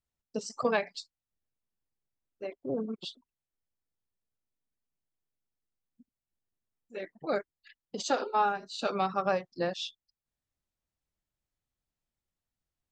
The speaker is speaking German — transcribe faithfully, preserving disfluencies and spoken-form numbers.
Das ist korrekt. Sehr gut. Sehr cool. Ich schaue immer, ich schaue immer Harald Lesch.